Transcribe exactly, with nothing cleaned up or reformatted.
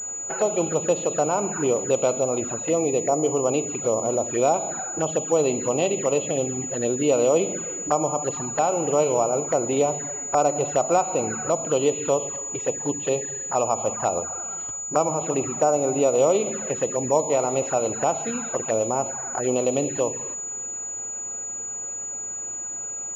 que un proceso tan amplio de peatonalización y de cambios urbanísticos en la ciudad no se puede imponer y por eso en el, en el día de hoy vamos a presentar un ruego a la alcaldía para que se aplacen los proyectos y se escuche a los afectados. Vamos a solicitar en el día de hoy que se convoque a la mesa del taxi, porque además hay un elemento